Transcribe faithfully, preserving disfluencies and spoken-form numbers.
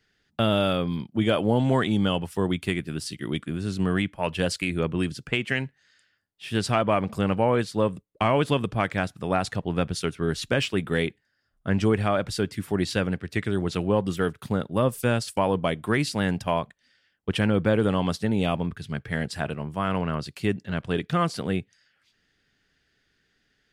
Um, we got one more email before we kick it to the Secret Weekly. This is Marie Pauljeski, who I believe is a patron. She says, "Hi, Bob and Clint. I've always loved, I always loved the podcast, but the last couple of episodes were especially great. I enjoyed how episode two forty-seven in particular was a well-deserved Clint love fest, followed by Graceland Talk, which I know better than almost any album because my parents had it on vinyl when I was a kid, and I played it constantly.